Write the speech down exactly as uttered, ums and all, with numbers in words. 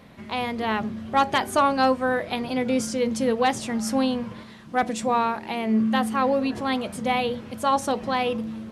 and um, brought that song over and introduced it into the Western swing repertoire, and that's how we'll be playing it today. It's also played